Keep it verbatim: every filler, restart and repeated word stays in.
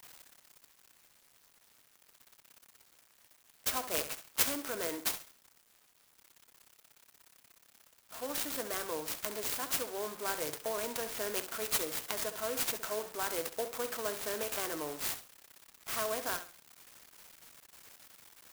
Topic: temperament. Horses are mammals, and as such are warm-blooded or endothermic creatures, as opposed to cold-blooded or poikilothermic animals. However,